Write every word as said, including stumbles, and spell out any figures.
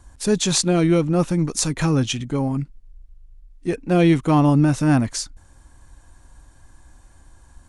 Said just now you have nothing but psychology to go on. Yet now you've gone on mechanics.